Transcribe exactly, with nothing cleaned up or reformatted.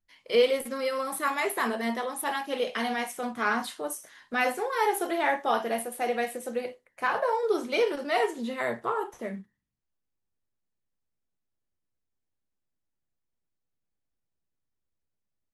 Eles não iam lançar mais nada, né? Até lançaram aquele Animais Fantásticos, mas não era sobre Harry Potter. Essa série vai ser sobre cada um dos livros mesmo de Harry Potter?